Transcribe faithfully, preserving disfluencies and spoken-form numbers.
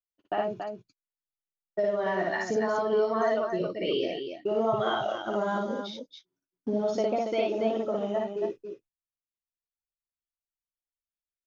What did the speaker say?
tan, tan, pero la verdad se me ha dolido más de lo que yo creía. Yo lo amaba, amaba mucho. No sé qué hacer, ¿qué me recomiendas?